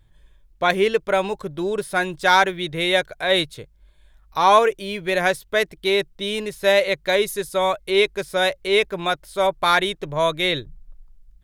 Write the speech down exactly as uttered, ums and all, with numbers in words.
पहिल प्रमुख दूरसञ्चार विधेयक अछि, आओर ई बृहस्पति के तीन सए एकैस सँ एक सए एक मतसँ पारित भऽ गेल।